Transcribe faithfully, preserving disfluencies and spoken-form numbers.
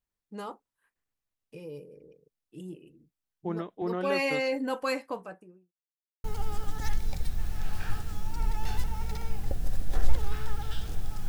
¿no? Eh, y no, Uno, no uno de los dos. puedes, no puedes compatibilizar.